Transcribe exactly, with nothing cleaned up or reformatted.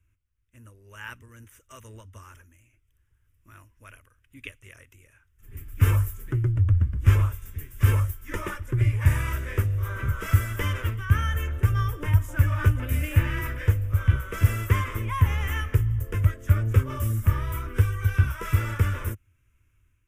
in the labyrinth of a lobotomy. Well, whatever. You get the idea. You ought to be, you ought to be, you ought, you ought to be having fun. Everybody, come on, have some fun with me. Having fun. Yeah. Put your troubles on the run.